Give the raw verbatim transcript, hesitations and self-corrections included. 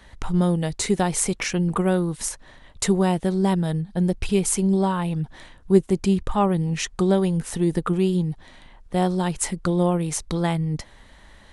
Pomona, to thy citron groves, to where the lemon and the piercing lime, with the deep orange glowing through the green, their lighter glories blend.